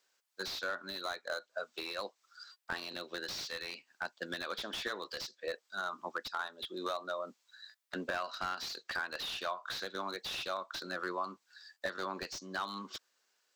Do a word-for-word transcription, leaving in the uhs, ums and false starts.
there's certainly like a, a veil hanging over the city at the minute, which I'm sure will dissipate um, over time, as we well know. In, in Belfast, it kind of shocks. Everyone gets shocks, and everyone everyone gets numb.